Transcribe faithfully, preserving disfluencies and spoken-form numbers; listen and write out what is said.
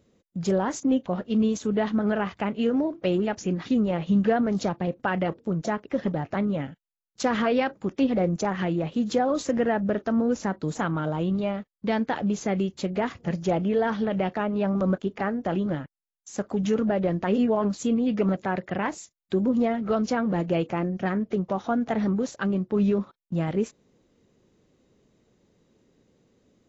Jelas Nikoh ini sudah mengerahkan ilmu Pei Yap Sin Hingga hingga mencapai pada puncak kehebatannya. Cahaya putih dan cahaya hijau segera bertemu satu sama lainnya, dan tak bisa dicegah terjadilah ledakan yang memekikan telinga. Sekujur badan Tai Wong Sini gemetar keras, tubuhnya goncang bagaikan ranting pohon terhembus angin puyuh, nyaris